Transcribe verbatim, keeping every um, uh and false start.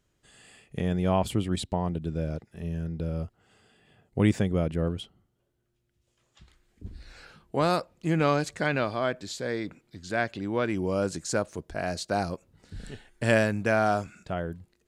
And the officers responded to that. And uh, what do you think about it, Jarvis? Well, you know, it's kind of hard to say exactly what he was, except for passed out. and uh, Tired.